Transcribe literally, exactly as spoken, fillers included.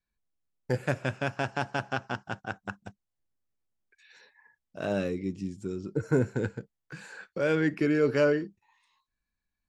Ay, qué chistoso. Bueno, mi querido Javi,